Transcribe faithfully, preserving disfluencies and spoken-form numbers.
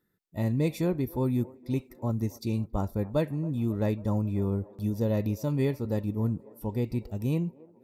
And make sure before you click on this change password button, you write down your user I D somewhere so that you don't forget it again.